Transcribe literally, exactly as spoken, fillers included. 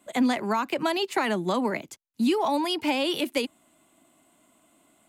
and let Rocket Money try to lower it. You only pay if they